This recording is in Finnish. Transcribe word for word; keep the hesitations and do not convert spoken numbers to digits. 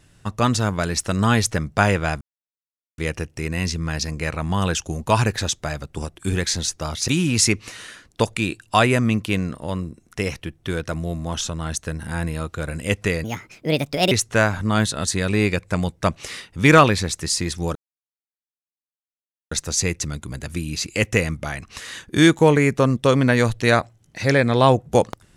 Kansainvälistä naisten päivää vietettiin ensimmäisen kerran maaliskuun kahdeksas päivä tuhatyhdeksänsataaviisi. Toki aiemminkin on tehty työtä muun muassa naisten äänioikeuden eteen ja yritetty edistää naisasialiikettä, mutta virallisesti siis vuodesta seitsemänkymmentäviisi eteenpäin. Y K-liiton toiminnanjohtaja Helena Laukko,